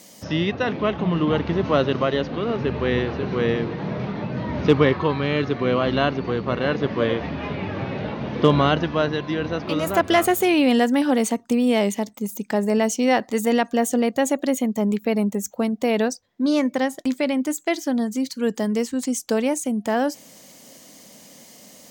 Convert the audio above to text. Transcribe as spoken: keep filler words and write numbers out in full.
Sí, tal cual, como un lugar que se puede hacer varias cosas, se puede, se puede, se puede comer, se puede bailar, se puede farrear, se puede tomar, se puede hacer diversas cosas. En esta acá. plaza se viven las mejores actividades artísticas de la ciudad. Desde la plazoleta se presentan diferentes cuenteros, mientras diferentes personas disfrutan de sus historias sentados